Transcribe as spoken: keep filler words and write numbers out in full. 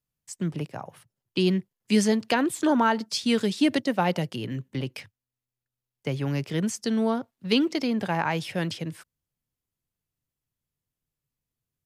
Blick auf. Den „Wir sind ganz normale Tiere, hier bitte weitergehen" Blick. Der Junge grinste nur, winkte den drei Eichhörnchen